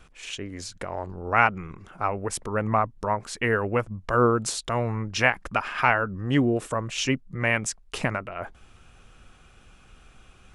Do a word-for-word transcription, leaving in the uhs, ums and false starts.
She's gone riding, I whisper in my bronc's ear, with Birdstone Jack, the hired mule from Sheepman's Canada.